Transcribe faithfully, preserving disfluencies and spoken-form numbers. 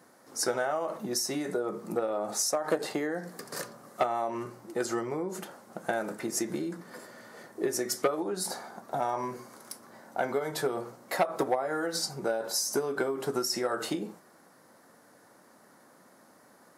So now you see the, the socket here um, is removed and the P C B is exposed. Um, I'm going to cut the wires that still go to the C R T.